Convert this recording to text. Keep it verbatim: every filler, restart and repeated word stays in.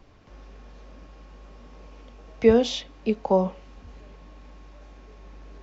пес и ко